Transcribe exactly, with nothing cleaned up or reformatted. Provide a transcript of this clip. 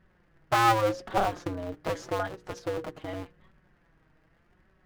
Bowers personally dislikes the sobriquet.